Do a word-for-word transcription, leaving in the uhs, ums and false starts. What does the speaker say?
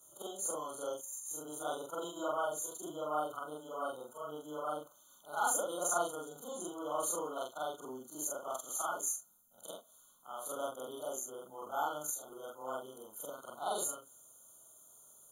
in so that so it's like thirty gigabytes, fifty gigabytes, one hundred gigabytes, and two hundred gigabytes. And as the data size was increasing, we also like try to increase the cluster size, okay? Uh, so that the data is more balanced and we are providing a fair comparison